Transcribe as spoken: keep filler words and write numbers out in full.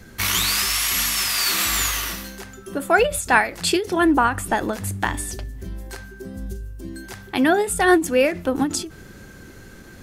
Before you start, choose one box that looks best. I know this sounds weird, but once you